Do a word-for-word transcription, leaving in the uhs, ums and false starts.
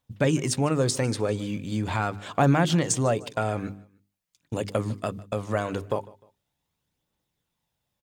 it's one of those things where you you have. I imagine it's like um like a a, a round of box.